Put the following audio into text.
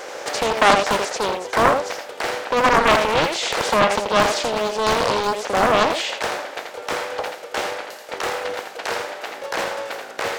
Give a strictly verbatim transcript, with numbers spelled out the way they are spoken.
two five sixteen out. We have a high reach, so I suggest you using a slow inch.